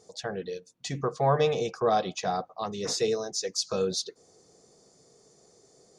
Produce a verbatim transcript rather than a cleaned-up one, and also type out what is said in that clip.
alternative to performing a karate chop on the assailant's exposed